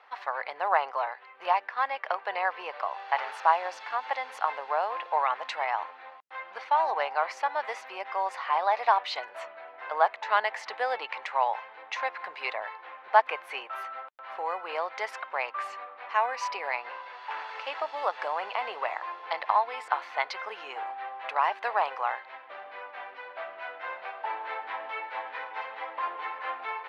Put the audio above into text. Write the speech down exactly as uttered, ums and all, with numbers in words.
Offer in the Wrangler, the iconic open-air vehicle that inspires confidence on the road or on the trail. The following are some of this vehicle's highlighted options: electronic stability control, trip computer, bucket seats, four-wheel disc brakes, power steering. Capable of going anywhere and always authentically you. Drive the Wrangler.